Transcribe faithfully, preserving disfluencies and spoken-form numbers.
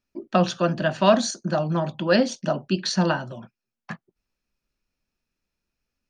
pels contraforts del nord-oest del Pic Salado.